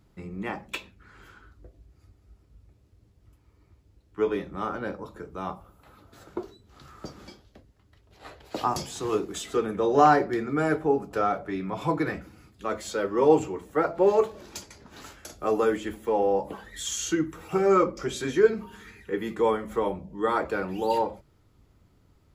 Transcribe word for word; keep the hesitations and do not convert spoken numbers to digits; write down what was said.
my neck. Brilliant that, isn't it? Look at that. Absolutely stunning. The light being the maple, the dark being mahogany. Like I said, rosewood fretboard. Allows you for superb precision if you're going from right down low